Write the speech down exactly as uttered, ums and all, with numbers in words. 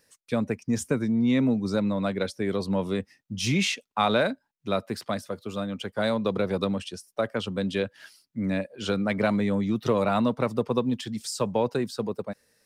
w piątek niestety nie mógł ze mną nagrać tej rozmowy dziś, ale dla tych z Państwa, którzy na nią czekają, dobra wiadomość jest taka, że będzie, że nagramy ją jutro rano prawdopodobnie, czyli w sobotę i w sobotę Państwo